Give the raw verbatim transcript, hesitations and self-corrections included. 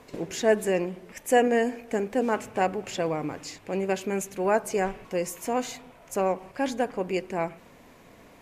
uprzedzeń. Chcemy ten temat tabu przełamać, ponieważ menstruacja to jest coś, co każda kobieta